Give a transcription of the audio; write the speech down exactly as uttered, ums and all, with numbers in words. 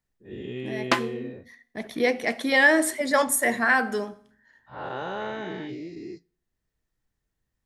É, aqui, E. aqui, aqui, aqui é essa região do Cerrado. Ah, E